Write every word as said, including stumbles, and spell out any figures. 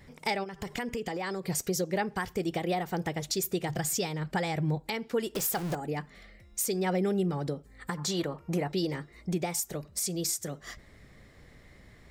Era un attaccante italiano che ha speso gran parte di carriera fantacalcistica tra Siena, Palermo, Empoli e Sampdoria. Segnava in ogni modo, a giro, di rapina, di destro, sinistro.